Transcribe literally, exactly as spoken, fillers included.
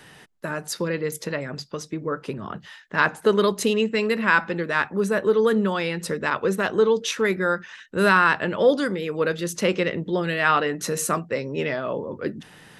That's what it is today. I'm supposed to be working on. That's the little teeny thing that happened, or that was that little annoyance, or that was that little trigger that an older me would have just taken it and blown it out into something, you know,